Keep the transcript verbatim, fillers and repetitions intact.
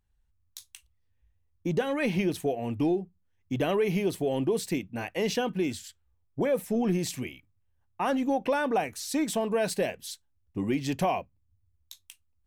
Idanre Hills for Ondo. Idanre Hills for Ondo State na ancient place wey full history, and you go climb like six hundred steps to reach the top.